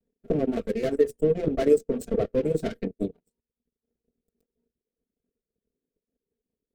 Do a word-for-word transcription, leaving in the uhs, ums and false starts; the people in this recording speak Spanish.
como material de estudio en varios conservatorios argentinos.